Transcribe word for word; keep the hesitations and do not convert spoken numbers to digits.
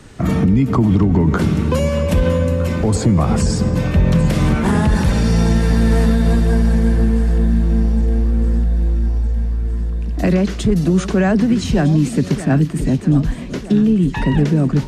Nikog drugog osim vas. Reče Duško Radović, a mi se tog saveta setimo ili kada Beograd